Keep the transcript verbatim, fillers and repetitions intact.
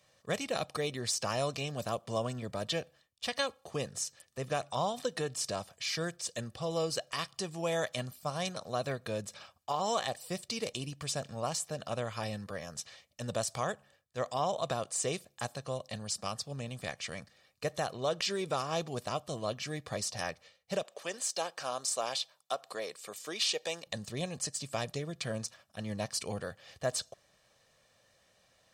Ready to upgrade your style game without blowing your budget? Check out Quince. They've got all the good stuff, shirts and polos, activewear, and fine leather goods, all at fifty to eighty percent less than other high-end brands. And the best part? They're all about safe, ethical, and responsible manufacturing. Get that luxury vibe without the luxury price tag. Hit up quince.com slash upgrade for free shipping and three sixty-five day returns on your next order. That's